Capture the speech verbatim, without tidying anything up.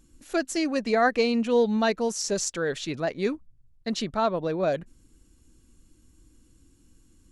Footsie with the Archangel Michael's sister if she'd let you. And she probably would.